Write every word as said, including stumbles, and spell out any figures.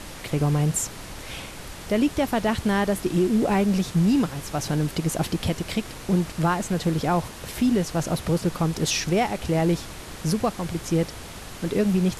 Gregor Mainz. Da liegt der Verdacht nahe, dass die E U eigentlich niemals was Vernünftiges auf die Kette kriegt. Und war es natürlich auch. Vieles, was aus Brüssel kommt, ist schwer erklärlich, super kompliziert und irgendwie nicht